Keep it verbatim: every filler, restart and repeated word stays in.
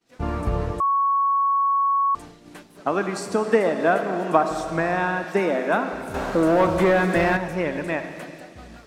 Jeg hadde lyst til å dele noen vers med dere og med hele menigheten.